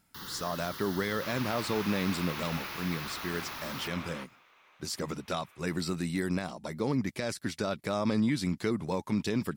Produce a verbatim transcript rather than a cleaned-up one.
Sought after rare and household names in the realm of premium spirits and champagne. Discover the top flavors of the year now by going to caskers dot com and using code welcome ten for